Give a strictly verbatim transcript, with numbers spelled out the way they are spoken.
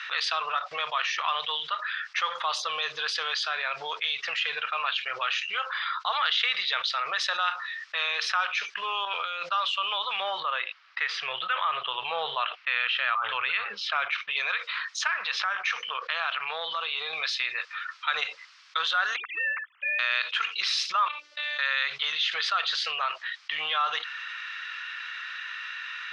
eser bırakmaya başlıyor. Anadolu'da çok fazla medrese vesaire, yani bu eğitim şeyleri falan açmaya başlıyor. Ama şey diyeceğim sana, mesela e, Selçuklu'dan sonra ne oldu? Moğollara teslim oldu değil mi Anadolu? Moğollar e, şey yaptı Aynen. orayı, Selçuklu yenerek. Sence Selçuklu eğer Moğollara yenilmeseydi, hani özellikle e, Türk İslam e, gelişmesi açısından dünyadaki